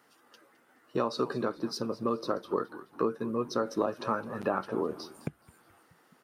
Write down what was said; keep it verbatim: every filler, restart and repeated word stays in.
He also conducted some of Mozart's work, both in Mozart's lifetime and afterwards.